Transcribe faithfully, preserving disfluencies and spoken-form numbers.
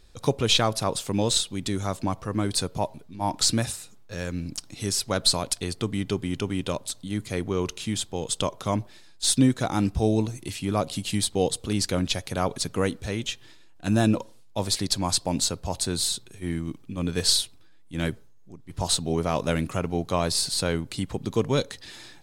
A couple of shout outs from us. We do have my promoter, Mark Smith. Um, his website is w w w dot u k world q sports dot com. Snooker and pool, if you like your Q Sports, please go and check it out. It's a great page. And then obviously to my sponsor, Potters, who none of this, you know, would be possible without their incredible guys. So keep up the good work.